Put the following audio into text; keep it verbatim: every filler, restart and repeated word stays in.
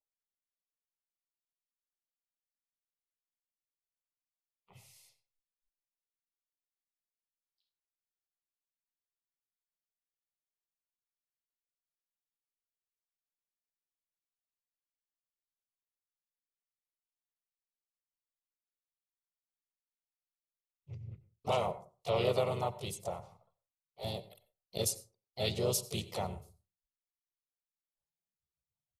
Bueno, te voy a dar una pista. Eh, es, ellos pican.